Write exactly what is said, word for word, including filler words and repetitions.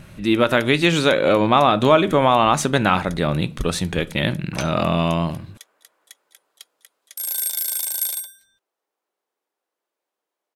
Iba tak viete, že mala, Dua Lipa mala na sebe náhrdelník, prosím pekne. Uh...